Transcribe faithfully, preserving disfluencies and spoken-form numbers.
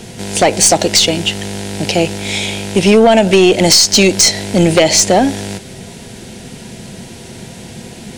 It's like the stock exchange, okay? If you want to be an astute investor,